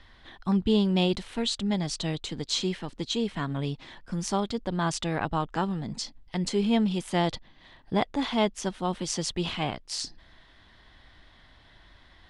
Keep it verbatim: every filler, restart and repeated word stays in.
On being made First Minister to the chief of the Ji family, consulted the master about government, and to him he said, "Let the heads of offices be heads."